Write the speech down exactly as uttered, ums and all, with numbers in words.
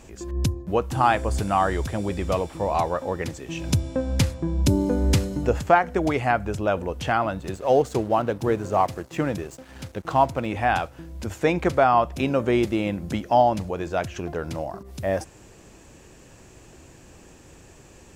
What type of scenario can we develop for our organization? The fact that we have this level of challenge is also one of the greatest opportunities the company have to think about innovating beyond what is actually their norm. As